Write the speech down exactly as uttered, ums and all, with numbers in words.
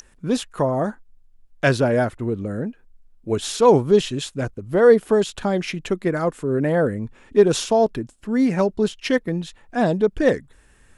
This car, as I afterward learned, was so vicious that the very first time she took it out for an airing, it assaulted three helpless chickens and a pig.